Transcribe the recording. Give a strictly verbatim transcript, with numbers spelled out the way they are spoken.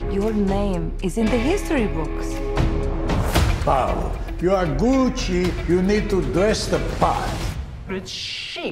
Your name is in the history books. Paolo, you are Gucci. You need to dress the part. It's chic.